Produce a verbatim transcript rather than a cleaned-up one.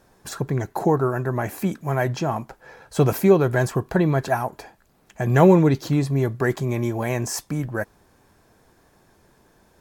slipping a quarter under my feet when I jump, so the field events were pretty much out, and no one would accuse me of breaking any land speed records.